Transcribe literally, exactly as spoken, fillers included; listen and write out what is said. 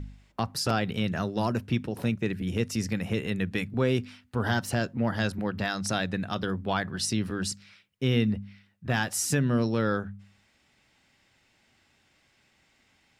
upside in. A lot of people think that if he hits, he's going to hit in a big way. Perhaps has more has more downside than other wide receivers in that similar